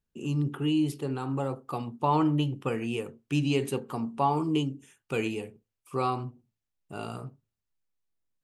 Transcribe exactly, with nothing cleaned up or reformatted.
increase the number of compounding per year, periods of compounding per year from uh,